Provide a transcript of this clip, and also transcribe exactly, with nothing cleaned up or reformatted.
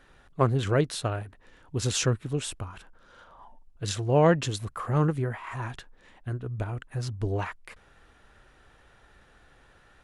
On his right side was a circular spot, as large as the crown of your hat and about as black.